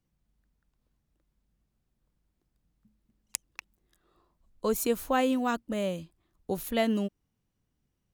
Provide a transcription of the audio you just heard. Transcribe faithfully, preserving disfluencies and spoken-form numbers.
ose fuayi wakpe oflenu